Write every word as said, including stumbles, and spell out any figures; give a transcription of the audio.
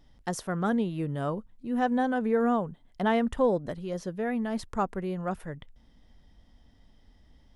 As for money, you know, you have none of your own, and I am told that he has a very nice property in Rufford."